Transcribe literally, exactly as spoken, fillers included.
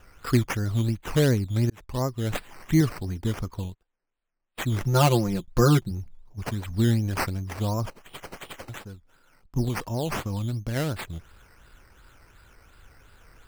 creature whom he carried made his progress fearfully difficult. She was not only a burden, with his weariness and exhaustion, but was also an embarrassment.